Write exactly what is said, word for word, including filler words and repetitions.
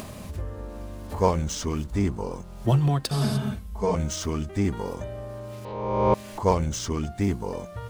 Consultivo. One more time. Consultivo. Consultivo.